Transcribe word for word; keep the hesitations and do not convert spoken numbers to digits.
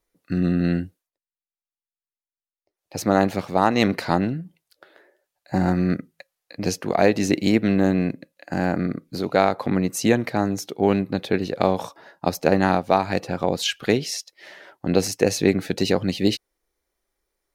dass man einfach wahrnehmen kann, ähm, dass du all diese Ebenen ähm, sogar kommunizieren kannst und natürlich auch aus deiner Wahrheit heraus sprichst. Und das ist deswegen für dich auch nicht wichtig.